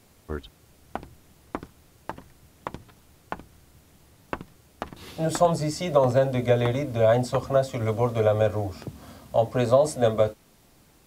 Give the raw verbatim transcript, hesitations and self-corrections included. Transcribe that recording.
Nous sommes ici dans une des galeries de Ain Sokhna sur le bord de la mer Rouge, en présence d'un bateau.